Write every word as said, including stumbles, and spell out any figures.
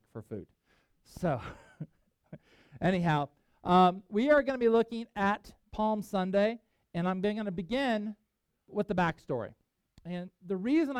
for food. So, anyhow, um, we are going to be looking at Palm Sunday, and I'm going to begin with the backstory. And the reason